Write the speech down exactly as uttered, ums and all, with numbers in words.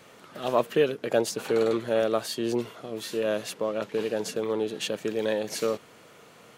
I've, I've played against a few of them uh, last season. Obviously, uh, Sparky, I played against him when he was at Sheffield United. So